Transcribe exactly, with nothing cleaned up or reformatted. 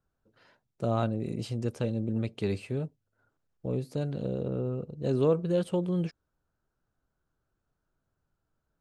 Daha hani işin detayını bilmek gerekiyor. O yüzden eee, ya zor bir ders olduğunu